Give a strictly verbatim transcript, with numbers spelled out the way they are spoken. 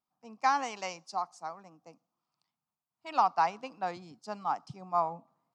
並加利利作首領的。希羅底的女兒進來跳舞，